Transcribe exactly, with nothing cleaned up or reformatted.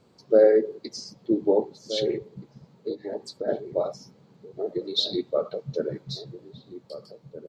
where it's two box strip. It has back was not initially part of the range.